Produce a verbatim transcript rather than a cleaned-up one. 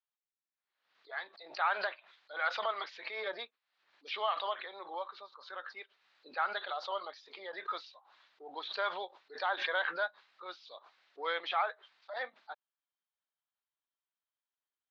يعني انت عندك العصابه المكسيكيه دي، مش هو يعتبر كانه جواه قصص قصيره كتير؟ انت عندك العصابه المكسيكيه دي قصه، وجوستافو بتاع الفراخ ده قصه، ومش عارف فاهم.